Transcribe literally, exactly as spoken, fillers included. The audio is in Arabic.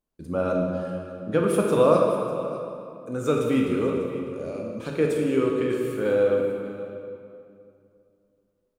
إدمان. قبل فترة نزّلت فيديو آمم، حكيت فيه كيف آه،